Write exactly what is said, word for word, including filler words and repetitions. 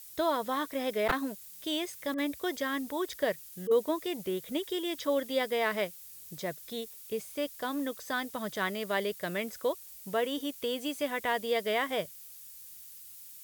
तो अवाक रह गया हूँ कि इस कमेंट को जानबूझकर लोगों के देखने के लिए छोड़ दिया गया है, जबकि इससे कम नुकसान पहुँचाने वाले कमेंट्स को बड़ी ही तेज़ी से हटा दिया गया है।